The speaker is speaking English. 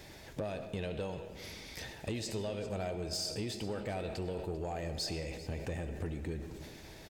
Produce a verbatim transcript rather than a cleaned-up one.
But, you know, don't, I used to love it when I was, I used to work out at the local Y M C A. Like, they had a pretty good